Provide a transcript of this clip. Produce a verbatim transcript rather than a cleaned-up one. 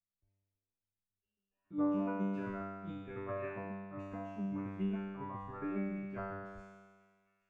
La mitjana intervariada està submergida en la florida mitjana.